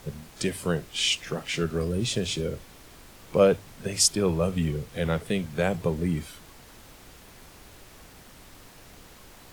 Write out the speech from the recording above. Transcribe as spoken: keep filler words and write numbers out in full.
a different structured relationship, but they still love you. And I think that belief